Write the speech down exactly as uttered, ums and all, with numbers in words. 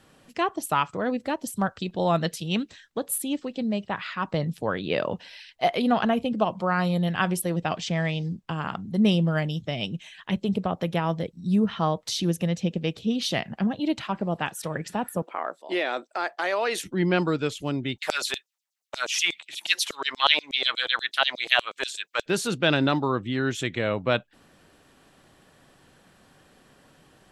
We've got the software, we've got the smart people on the team. Let's see if we can make that happen for you. Uh, you know, and I think about Brian, and obviously without sharing um, the name or anything, I think about the gal that you helped. She was going to take a vacation. I want you to talk about that story because that's so powerful. Yeah, I, I always remember this one because it, uh, she gets to remind me of it every time we have a visit. But this has been a number of years ago, but